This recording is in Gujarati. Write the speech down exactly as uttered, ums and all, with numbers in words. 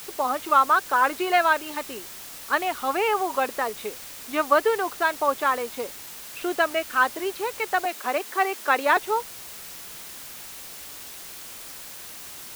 પહોંચવામાં કાળજી લેવાની હતી અને હવે એવું ગળતર છે જે વધુ નુકસાન પહોંચાડે છે. શું તમને ખાતરી છે કે તમે ખરેખર એક કડિયા છો?